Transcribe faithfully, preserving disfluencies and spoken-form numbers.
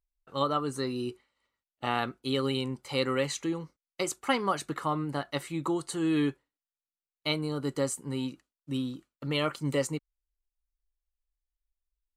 Oh, that was the um, Alien Terrestrial. It's pretty much become that if you go to any of the Disney, the American Disney